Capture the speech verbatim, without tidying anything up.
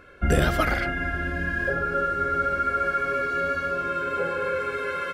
Девер.